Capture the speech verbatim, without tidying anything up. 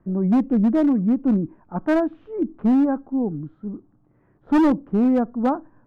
の家とユダの家とに新しい契約を結ぶ。その契約は